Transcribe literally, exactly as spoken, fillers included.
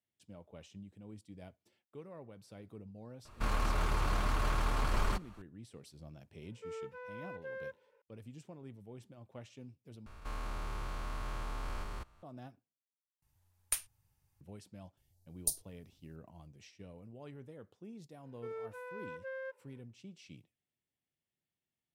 voicemail question, you can always do that. Go to our website, go to Morris. So many great resources on that page. You should hang out a little bit. But if you just want to leave a voicemail question, there's a on that voicemail, and we will play it here on the show. And while you're there, please download our free Freedom Cheat Sheet.